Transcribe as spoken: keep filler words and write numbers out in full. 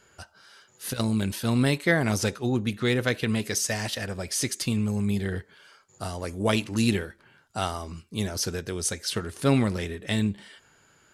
film and filmmaker, and I was like, oh, it would be great if I could make a sash out of like sixteen millimeter, uh, like white leader, um, you know, so that there was like sort of film related. And